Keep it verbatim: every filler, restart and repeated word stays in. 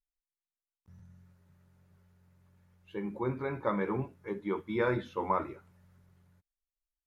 Se encuentra en Camerún, Etiopía y Somalia.